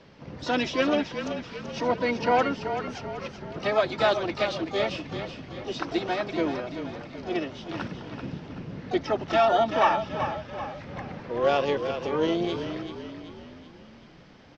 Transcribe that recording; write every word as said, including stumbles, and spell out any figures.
Sonny Schindler, Sure Thing Charters. I'll tell you what, you guys want to catch some fish? This is the man to go with. Look at this. Big Triple Tail on fly. We're out here for three.